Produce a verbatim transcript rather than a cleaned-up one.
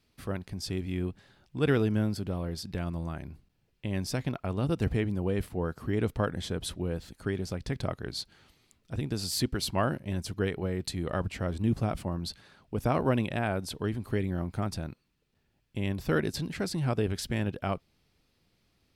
front can save you literally millions of dollars down the line. And second, I love that they're paving the way for creative partnerships with creators like TikTokers. I think this is super smart, and it's a great way to arbitrage new platforms without running ads or even creating your own content. And third, it's interesting how they've expanded out